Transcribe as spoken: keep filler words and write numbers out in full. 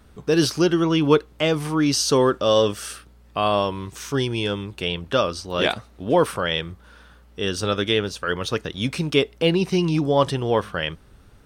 That is literally what every sort of um, freemium game does. Like, yeah. Warframe is another game that's very much like that. You can get anything you want in Warframe,